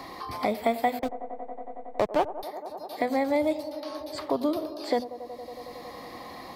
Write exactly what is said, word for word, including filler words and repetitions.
Vai, vai, vai, vai. Opa. Vai, vai, vai, vai. Escudo. Já...